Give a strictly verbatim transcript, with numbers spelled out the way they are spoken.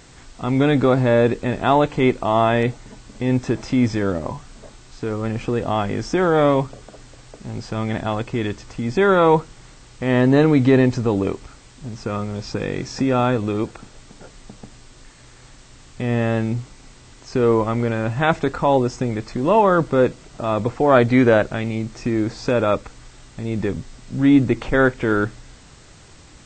I'm going to go ahead and allocate I into T zero. So initially I is zero, and so I'm going to allocate it to T zero, and then we get into the loop. And so I'm going to say Ci loop, and so I'm going to have to call this thing to toLower, but uh, before I do that, I need to set up, I need to read the character